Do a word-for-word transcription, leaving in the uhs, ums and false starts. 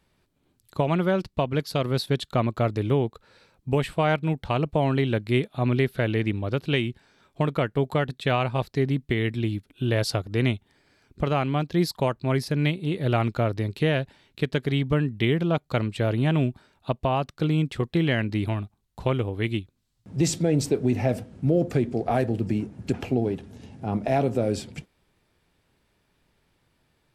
Commonwealth public service ਵਿੱਚ ਕੰਮ ਕਰਦੇ ਲੋਕ ਬੁਸ਼ਫਾਇਰ ਨੂੰ ਠੱਲ ਪਾਉਣ ਲਈ ਲੱਗੇ ਅਮਲੇ ਫੈਲੇ ਦੀ ਮਦਦ ਲਈ ਹੁਣ ਘੱਟੋ ਘੱਟ ਚਾਰ ਹਫ਼ਤੇ ਦੀ ਪੇਡ ਲੀਵ ਲੈ ਸਕਦੇ ਨੇ। ਪ੍ਰਧਾਨ ਮੰਤਰੀ ਸਕਾਟ ਮੋਰੀਸਨ ਨੇ ਇਹ ਐਲਾਨ ਕਰਦਿਆਂ ਕਿਹਾ ਕਿ ਤਕਰੀਬਨ ਡੇਢ ਲੱਖ ਕਰਮਚਾਰੀਆਂ ਨੂੰ ਆਪਾਤਕਾਲੀਨ ਛੁੱਟੀ ਲੈਣ ਦੀ ਹੁਣ ਖੁੱਲ੍ਹ ਹੋਵੇਗੀ। This means that we'd have more people able to be deployed um, out of those